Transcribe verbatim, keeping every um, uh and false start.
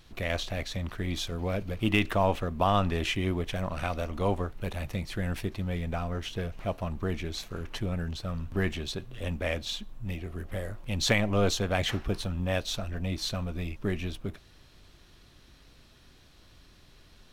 gas tax increase or what, but he did call for a bond issue, which I don't know how that'll go over, but I think three hundred fifty million dollars to help on bridges for two hundred and some bridges that in bad need of repair. In Saint Louis, they've actually put some nets underneath some of the bridges.